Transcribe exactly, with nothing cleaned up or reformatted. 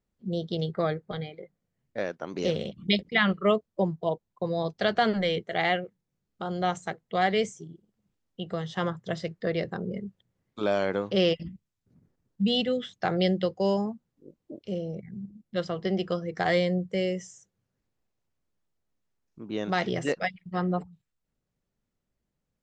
Nicki Nicole, ponele. Eh, también. Eh, mezclan rock con pop, como tratan de traer bandas actuales y, y con ya más trayectoria también. Claro. Eh, Virus también tocó, eh, Los Auténticos Decadentes, Bien. varias, De, varias bandas.